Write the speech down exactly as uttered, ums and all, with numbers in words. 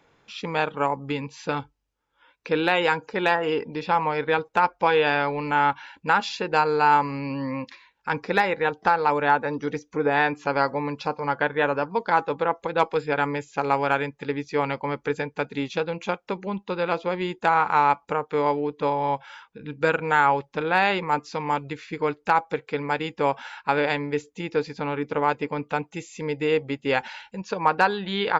Shimer Robbins, che lei, anche lei, diciamo, in realtà poi è una, nasce dalla, mh, anche lei in realtà è laureata in giurisprudenza, aveva cominciato una carriera da avvocato, però poi dopo si era messa a lavorare in televisione come presentatrice. Ad un certo punto della sua vita ha proprio avuto il burnout lei, ma insomma difficoltà perché il marito aveva investito, si sono ritrovati con tantissimi debiti, eh. Insomma da lì ha